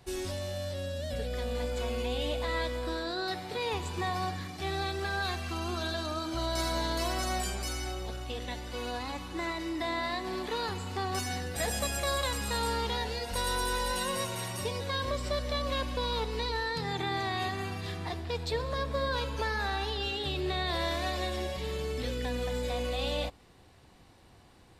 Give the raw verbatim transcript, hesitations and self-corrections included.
Cuma buat mainan, tukang mesane.